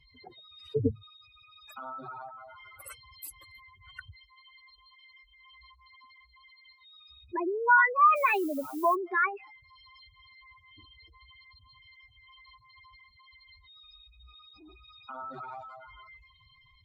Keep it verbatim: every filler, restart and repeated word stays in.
Bánh ngon thế này mà được bốn cái.